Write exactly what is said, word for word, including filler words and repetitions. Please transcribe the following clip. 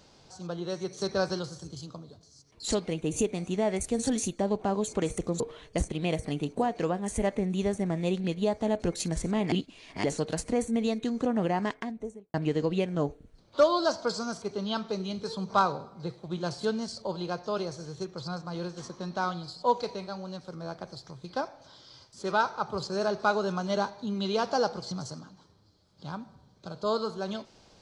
invalidez y etcétera de los sesenta y cinco millones. Son treinta y siete entidades que han solicitado pagos por este convenio. Las primeras treinta y cuatro van a ser atendidas de manera inmediata la próxima semana y las otras tres mediante un cronograma antes del cambio de gobierno. Todas las personas que tenían pendientes un pago de jubilaciones obligatorias, es decir, personas mayores de setenta años o que tengan una enfermedad catastrófica, se va a proceder al pago de manera inmediata la próxima semana, ¿ya? Para todos los del año